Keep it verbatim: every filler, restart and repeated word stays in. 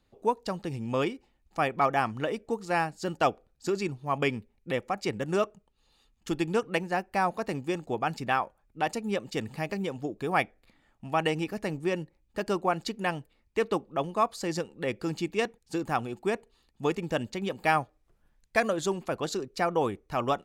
quốc trong tình hình mới, phải bảo đảm lợi ích quốc gia, dân tộc, giữ gìn hòa bình để phát triển đất nước. Chủ tịch nước đánh giá cao các thành viên của Ban chỉ đạo đã trách nhiệm triển khai các nhiệm vụ kế hoạch và đề nghị các thành viên, các cơ quan chức năng tiếp tục đóng góp xây dựng đề cương chi tiết dự thảo nghị quyết với tinh thần trách nhiệm cao. Các nội dung phải có sự trao đổi, thảo luận